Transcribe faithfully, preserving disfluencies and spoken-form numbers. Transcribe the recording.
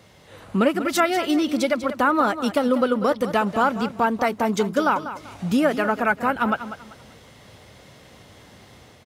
Mereka percaya ini kejadian pertama ikan lumba-lumba terdampar di pantai Tanjung Gelam. Dia dan rakan-rakan amat